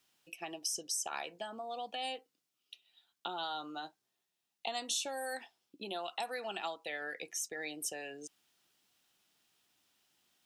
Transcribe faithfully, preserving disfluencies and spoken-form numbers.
kind of subside them a little bit. Um, and I'm sure, you know, everyone out there experiences